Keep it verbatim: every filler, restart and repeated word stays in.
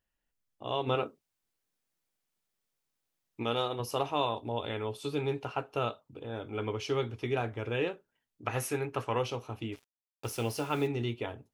اه ما انا ما انا انا الصراحه ما يعني مبسوط ان انت حتى ب- آه، لما بشوفك بتجري على الجرايه، بحس ان انت فراشه وخفيف. بس نصيحه مني ليك يعني،